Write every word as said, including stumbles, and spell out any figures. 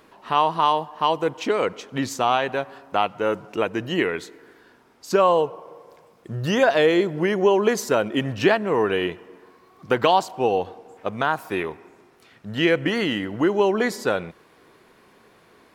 how how how the church decide that the like the years. So year A, we will listen in January the Gospel of Matthew. Year B, we will listen